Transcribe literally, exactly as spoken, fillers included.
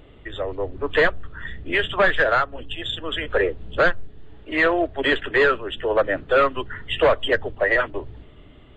ao longo do tempo, e isso vai gerar muitíssimos empregos, né? E eu, por isso mesmo, estou lamentando, estou aqui acompanhando